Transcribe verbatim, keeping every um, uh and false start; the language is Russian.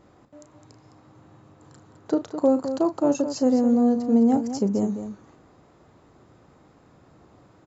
тут кое кто кажется ревнует меня к тебе